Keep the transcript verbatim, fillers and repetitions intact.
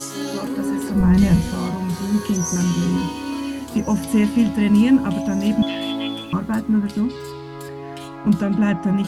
Ich glaube, das ist so meine Erfahrung, wie findet man die, die oft sehr viel trainieren, aber daneben arbeiten oder so. Und dann bleibt da nicht